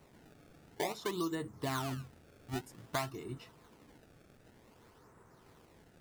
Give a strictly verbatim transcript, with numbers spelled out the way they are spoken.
Also loaded down with baggage